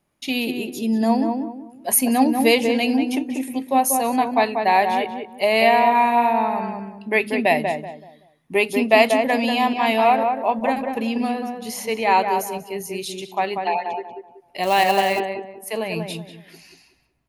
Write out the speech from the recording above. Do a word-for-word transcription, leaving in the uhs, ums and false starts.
e, e não, assim, não, assim, não vejo nenhum, nenhum tipo de flutuação na qualidade, qualidade é a Breaking Bad. Bad. Breaking Bad, para mim, é a maior obra-prima de seriado assim, que existe, de qualidade. Ela, ela é excelente.